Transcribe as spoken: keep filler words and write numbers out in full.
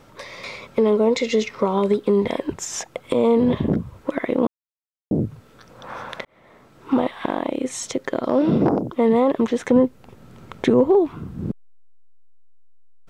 And I'm going to just draw the indents in where I want my eyes to go. And then I'm just going to do a hole.